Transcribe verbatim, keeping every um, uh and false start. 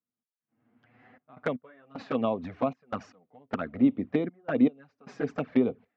A campanha nacional de vacinação contra a gripe terminaria nesta sexta-feira,